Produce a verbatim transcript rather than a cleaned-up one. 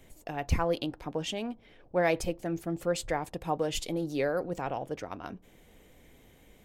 uh, Tally Ink Publishing, where I take them from first draft to published in a year without all the drama.